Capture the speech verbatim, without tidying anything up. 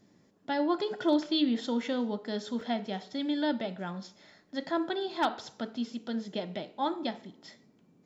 By working closely with social workers who have their similar backgrounds, the company helps participants get back on their feet